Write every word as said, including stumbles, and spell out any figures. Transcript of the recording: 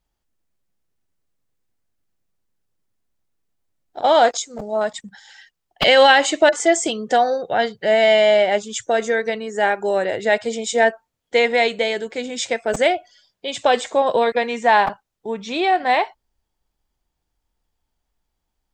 Ótimo, ótimo. Eu acho que pode ser assim. Então, a, é, a gente pode organizar agora, já que a gente já teve a ideia do que a gente quer fazer, a gente pode co- organizar o dia, né?